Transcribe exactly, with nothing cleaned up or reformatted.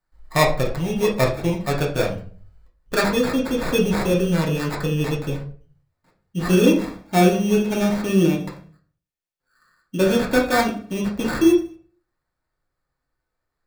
Автор книги Арсен Акопян. Прослушайте все беседы на армянском языке. Здесь нет. Даже стакан не спеши.